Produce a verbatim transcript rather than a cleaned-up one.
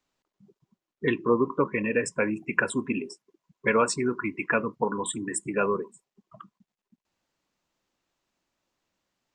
El producto genera estadísticas útiles, pero ha sido criticado por los investigadores.